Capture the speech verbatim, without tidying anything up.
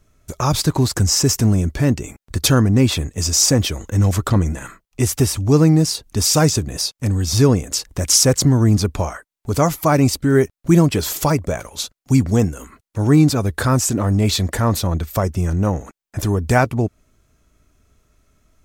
The obstacles consistently impending, determination is essential in overcoming them. It's this willingness, decisiveness, and resilience that sets Marines apart. With our fighting spirit, we don't just fight battles, we win them. Marines are the constant our nation counts on to fight the unknown. And through adaptable